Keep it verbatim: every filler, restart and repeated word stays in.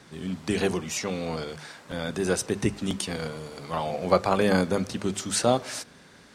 une des révolutions, euh, des aspects techniques. Euh, voilà, on va parler d'un petit peu de tout ça.